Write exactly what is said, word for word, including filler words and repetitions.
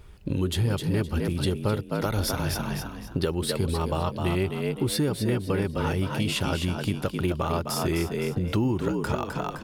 مجھے اپنے بھتیجے پر ترس آیا جب اس کے ماں باپ نے اسے اپنے بڑے بھائی کی شادی کی تقریبات سے دور رکھا۔